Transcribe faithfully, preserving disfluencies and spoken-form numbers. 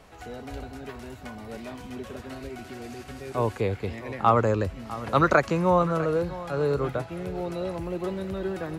Okay okay അവിടെ അല്ലേ നമ്മൾ ട്രക്കിങ് പോകുന്നുള്ളത് അത് റൂട്ടാ? ട്രക്കിങ് പോകുന്നത് നമ്മൾ ഇവിടെ നിന്നൊരു രണ്ട്